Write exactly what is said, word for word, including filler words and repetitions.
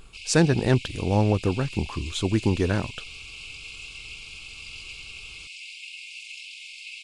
Send an empty along with the wrecking crew so we can get out.